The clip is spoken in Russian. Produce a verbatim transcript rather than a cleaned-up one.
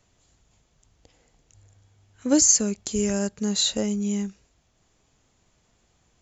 высокие отношения